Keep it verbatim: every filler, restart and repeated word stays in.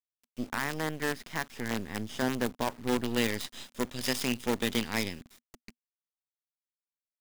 The islanders capture him and shun the Baudelaires for possessing forbidden items.